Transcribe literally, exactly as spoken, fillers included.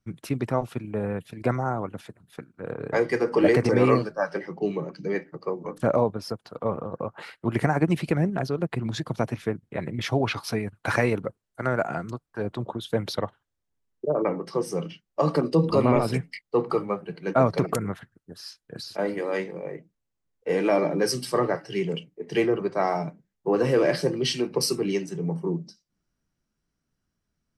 التيم بتاعه في ال- في الجامعة ولا في ال- في ال- بعد كده كلية طيران الأكاديمية. بتاعة الحكومة، أكاديمية الحكومة. اه بالظبط، اه اه اه. واللي كان عاجبني فيه كمان، عايز اقول لك، الموسيقى بتاعت الفيلم، يعني مش هو شخصيا، تخيل بقى. انا لا، ام نوت توم كروز فان بصراحة. لا لا بتهزر، اه كان توب جان والله العظيم. مافريك، توب جان مافريك اللي أنت اه، توب بتتكلم كان عنه. مافريك، يس يس. أيوه أيوه أيوه. إيه لا لا لازم تتفرج على التريلر، التريلر بتاع، هو ده هيبقى آخر ميشن امبوسيبل ينزل المفروض.